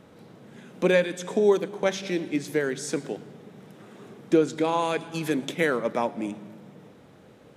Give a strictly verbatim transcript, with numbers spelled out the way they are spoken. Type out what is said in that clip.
But at its core, the question is very simple. Does God even care about me?